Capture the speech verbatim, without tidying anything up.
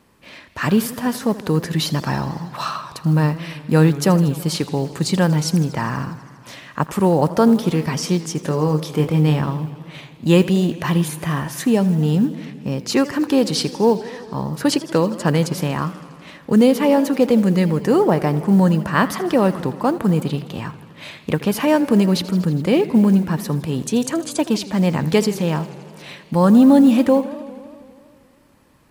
바리스타 수업도 들으시나 봐요. 와, 정말 열정이 있으시고 부지런하십니다. 앞으로 어떤 길을 가실지도 기대되네요. 예비 바리스타 수영님, 예, 쭉 함께 해주시고 어, 소식도 전해주세요. 오늘 사연 소개된 분들 모두 월간 굿모닝 팝 삼 개월 구독권 보내드릴게요. 이렇게 사연 보내고 싶은 분들 굿모닝 팝 홈페이지 청취자 게시판에 남겨주세요. 뭐니 뭐니 해도